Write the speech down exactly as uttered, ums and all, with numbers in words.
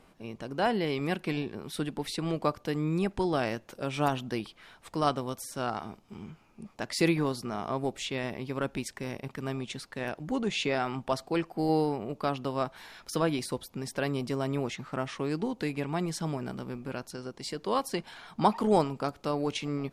и так далее. И Меркель, судя по всему, как-то не пылает жаждой вкладываться так серьезно в общее европейское экономическое будущее, поскольку у каждого в своей собственной стране дела не очень хорошо идут, и Германии самой надо выбираться из этой ситуации. Макрон как-то очень